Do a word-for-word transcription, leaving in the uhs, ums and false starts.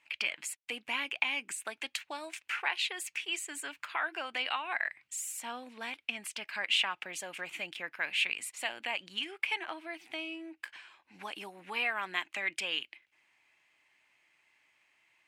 They bag eggs like the twelve precious pieces of cargo they are. So let Instacart shoppers overthink your groceries so that you can overthink what you'll wear on that third date.